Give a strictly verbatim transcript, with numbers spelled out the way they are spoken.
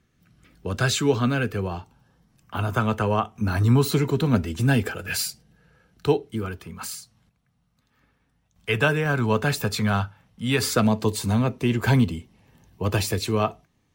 私を離れては、あなた方は何もすることができないからです。と言われています。枝である私たちがイエス様とつながっている限り、私たちは